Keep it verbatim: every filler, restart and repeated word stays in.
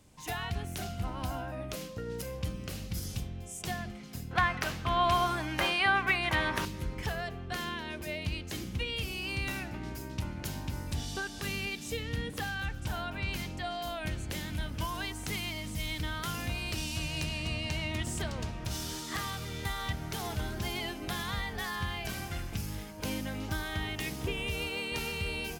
Drive us apart. Stuck like a bull in the arena, cut by rage and fear. But we choose our toreadors and the voices in our ears. So I'm not gonna live my life in a minor key.